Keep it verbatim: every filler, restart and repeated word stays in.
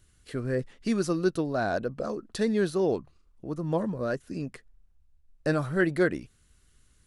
Curé, he was a little lad, about ten years old, with a marmot, I think, and a hurdy-gurdy.